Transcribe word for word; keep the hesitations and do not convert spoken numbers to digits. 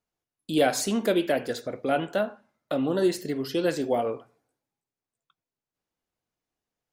Hi ha cinc habitatges per planta, amb una distribució desigual.